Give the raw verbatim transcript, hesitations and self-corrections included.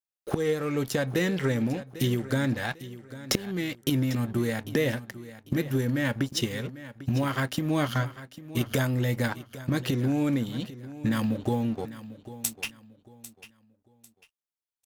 Kwero lucaden remo i Uganda time i nino dwe adek me dwe me abicel mwaka ki mwaka i gang lega ma kilwongo ni Namugongo.